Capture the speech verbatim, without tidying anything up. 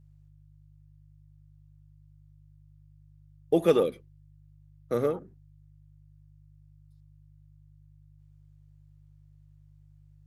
O kadar. Hı hı.